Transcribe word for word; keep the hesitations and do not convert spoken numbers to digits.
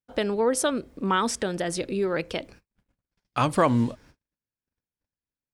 And what were some milestones as you were a kid? I'm from